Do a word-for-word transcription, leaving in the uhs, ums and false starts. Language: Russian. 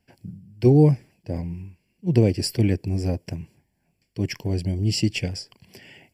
до, там, ну давайте сто лет назад, там, точку возьмем, не сейчас.